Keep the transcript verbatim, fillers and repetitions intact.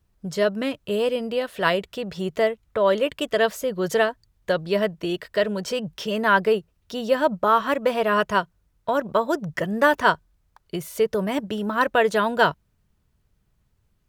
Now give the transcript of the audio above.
जब मैं air India flight के भीतर टॉयलेट की तरफ से गुजरा तब यह देख कर मुझे घिन आ गई कि यह बाहर बह रहा था और बहुत गंदा था। इससे तो मैं बीमार पड़ जाऊँगा।